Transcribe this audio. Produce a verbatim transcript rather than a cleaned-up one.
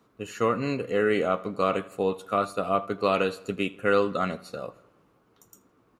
The shortened, airy epiglottic folds cause the epiglottis to be curled on itself.